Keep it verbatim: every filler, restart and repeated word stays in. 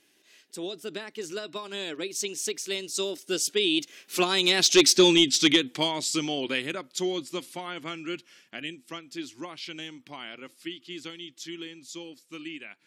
Towards the back is Le Bonheur, racing six lengths off the speed. Flying Asterix still needs to get past them all. They head up towards the five hundred, and in front is Russian Empire. Rafiki's only two lengths off the leader.